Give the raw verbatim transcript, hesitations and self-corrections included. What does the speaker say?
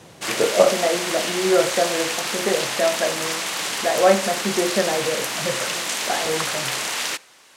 Like, like you yourself, you frustrated yourself like me. Like, why is my situation like that? But I won't come.